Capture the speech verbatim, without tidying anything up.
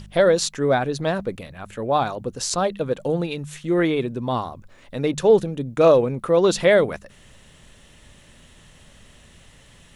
Harris drew out his map again after a while, but the sight of it only infuriated the mob, and they told him to go and curl his hair with it.